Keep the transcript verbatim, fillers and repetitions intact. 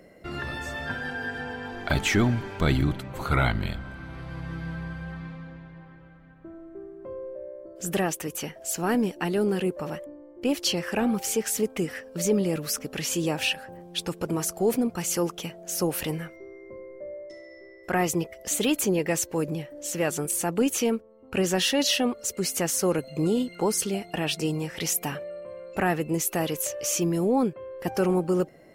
О чем поют в храме? Здравствуйте, с вами Алена Рыпова, певчая храма всех святых в земле русской просиявших, что в подмосковном поселке Софрино. Праздник Сретения Господня связан с событием, произошедшим спустя сорок дней после рождения Христа. Праведный старец Симеон, которому было